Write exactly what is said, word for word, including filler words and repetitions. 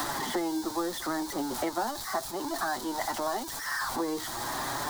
been the worst rain thing ever happening uh, in Adelaide, with